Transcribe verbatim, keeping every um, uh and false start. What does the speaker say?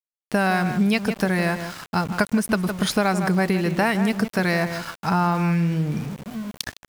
Это некоторые, как мы с тобой в прошлый раз говорили, да, некоторые